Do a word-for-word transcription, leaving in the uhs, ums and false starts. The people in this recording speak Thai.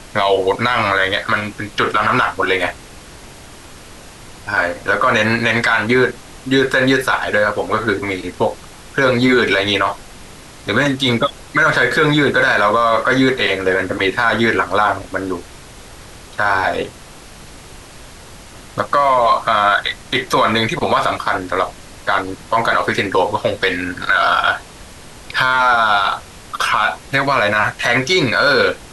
เรานั่งอะไรเงี้ยมันเป็นจุดรับน้ำหนักหมดเลยไงใช่แล้วก็เน้นเน้นการยืดยืดเส้นยืดสายด้วยครับผมก็คือมีพวกเครื่องยืดอะไรอย่างงี้เนาะหรือไม่จริงๆก็ไม่ต้องใช้เครื่องยืดก็ได้เราก็ก็ยืดเองเลยมันจะมีท่ายืดหลังล่างของมันอยู่ใช่แล้วก็อ่าอีกส่วนหนึ่งที่ผมว่าสำคัญสำหรับการป้องกันออฟฟิศซินโดรมก็คงเป็นอ่าท่าคลาเรียกว่าอะไรนะแทงกิ้งเออ